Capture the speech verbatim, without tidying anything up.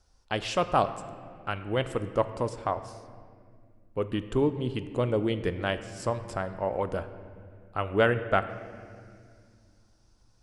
I shot out and went for the doctor's house, but they told me he'd gone away in the night sometime or other and weren't back.